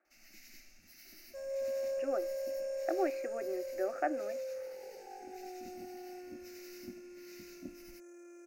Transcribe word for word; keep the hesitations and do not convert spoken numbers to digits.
Джой, с тобой сегодня у тебя выходной.